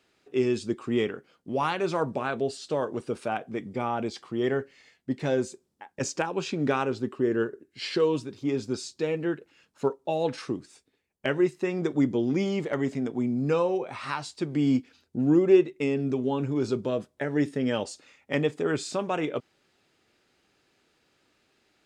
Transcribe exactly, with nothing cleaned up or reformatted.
is the creator. Why does our Bible start with the fact that God is creator? Because establishing God as the creator shows that he is the standard for all truth. Everything that we believe, everything that we know has to be rooted in the one who is above everything else. And if there is somebody